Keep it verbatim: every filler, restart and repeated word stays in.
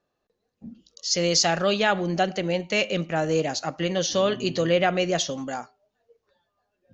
Se desarrolla abundantemente en praderas a pleno sol y tolera media sombra.